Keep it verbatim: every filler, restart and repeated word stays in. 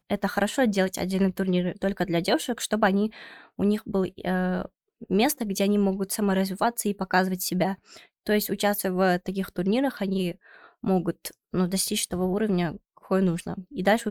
это хорошо делать отдельные турниры только для девушек, чтобы они, у них было э, место, где они могут саморазвиваться и показывать себя. То есть, участвуя в таких турнирах, они могут ну, достичь того уровня, какой нужно. И дальше